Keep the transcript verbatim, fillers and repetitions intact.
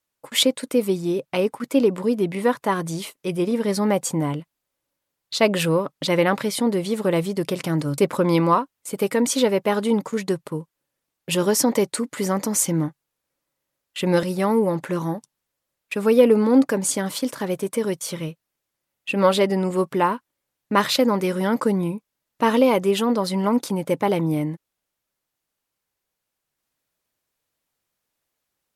couché tout éveillé à écouter les bruits des buveurs tardifs et des livraisons matinales. Chaque jour, j'avais l'impression de vivre la vie de quelqu'un d'autre. Ces premiers mois, c'était comme si j'avais perdu une couche de peau. Je ressentais tout plus intensément. Je me riant ou en pleurant, je voyais le monde comme si un filtre avait été retiré. Je mangeais de nouveaux plats, marchais dans des rues inconnues, parlais à des gens dans une langue qui n'était pas la mienne.